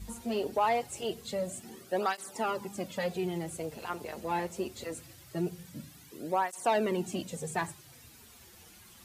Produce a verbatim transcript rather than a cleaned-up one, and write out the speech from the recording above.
Ask me, why are teachers the most targeted trade unionists in Colombia? Why are teachers the, why are so many teachers assassinated?